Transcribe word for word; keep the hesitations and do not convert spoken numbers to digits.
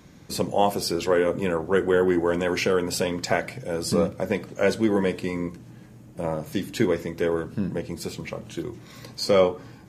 some offices right up, you know, right where we were, and they were sharing the same tech as uh, mm. I think as we were making uh, Thief two. I think they were mm. making System Shock two. So